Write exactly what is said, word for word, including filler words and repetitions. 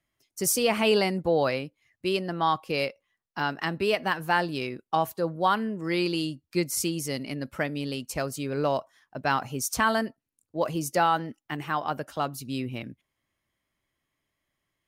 To see a Halen boy be in the market um, and be at that value after one really good season in the Premier League tells you a lot about his talent, what he's done, and how other clubs view him.